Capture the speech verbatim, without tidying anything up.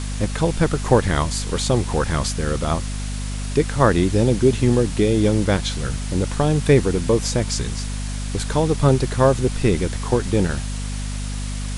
At Culpeper Courthouse, or some courthouse thereabout, Dick Hardy, then a good-humored, gay young bachelor, and the prime favorite of both sexes, was called upon to carve the pig at the court dinner.